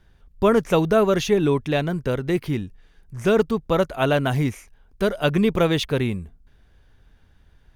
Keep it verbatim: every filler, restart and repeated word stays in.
पण चौदा वर्षे लोटल्यानंतर देखील जर तू परत आला नाहीस, तर अग्निप्रवेश करीन.